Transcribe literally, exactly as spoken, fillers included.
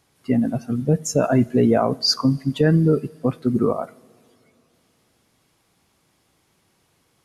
Ottiene la salvezza ai play-out sconfiggendo il Portogruaro.